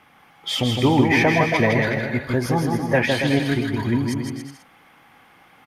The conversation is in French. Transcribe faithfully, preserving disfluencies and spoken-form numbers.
Son dos est chamois clair et présente des taches symétriques brunes.